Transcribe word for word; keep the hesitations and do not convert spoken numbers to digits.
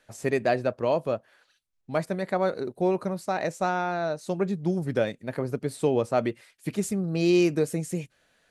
a seriedade da prova, mas também acaba colocando essa, essa sombra de dúvida na cabeça da pessoa, sabe? Fica esse medo, essa incerteza